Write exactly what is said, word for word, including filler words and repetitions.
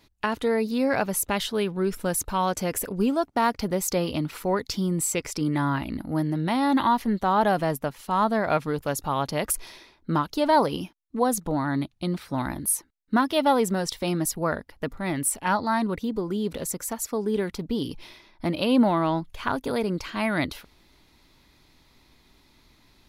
After a year of especially ruthless politics, we look back to this day in fourteen sixty-nine, when the man often thought of as the father of ruthless politics, Machiavelli, was born in Florence. Machiavelli's most famous work, The Prince, outlined what he believed a successful leader to be, an amoral, calculating tyrant.